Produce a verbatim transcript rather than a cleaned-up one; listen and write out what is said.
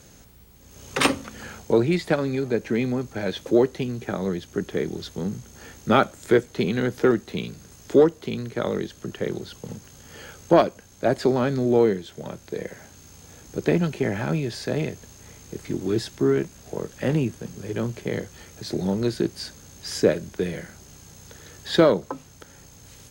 Well, he's telling you that Dream Whip has fourteen calories per tablespoon, not fifteen or thirteen, fourteen calories per tablespoon. But that's a line the lawyers want there. But they don't care how you say it. If you whisper it or anything, they don't care, as long as it's said there. So,